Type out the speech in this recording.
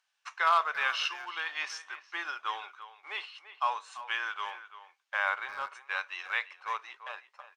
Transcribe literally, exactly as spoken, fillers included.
Aufgabe der Schule ist Bildung, nicht Ausbildung, erinnert der Direktor die Eltern.